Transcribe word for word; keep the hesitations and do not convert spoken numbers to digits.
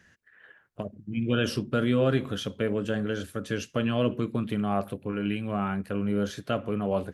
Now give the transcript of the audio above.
Ho fatto lingue alle superiori, che sapevo già inglese, francese e spagnolo, poi ho continuato con le lingue anche all'università, poi una volta